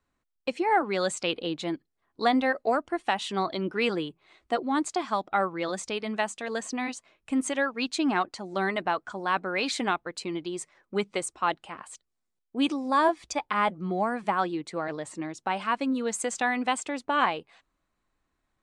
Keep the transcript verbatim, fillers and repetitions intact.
If you're a real estate agent, lender, or professional in Greeley that wants to help our real estate investor listeners, consider reaching out to learn about collaboration opportunities with this podcast. We'd love to add more value to our listeners by having you assist our investors by